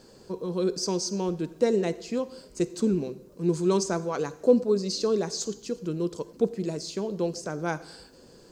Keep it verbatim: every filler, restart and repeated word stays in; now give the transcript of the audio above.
recensement de telle nature, c'est tout le monde. Nous voulons savoir la composition et la structure de notre population, donc ça va